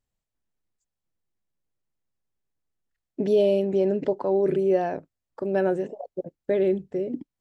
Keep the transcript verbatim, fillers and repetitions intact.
Bien, bien, un poco aburrida, con ganas de hacer algo diferente.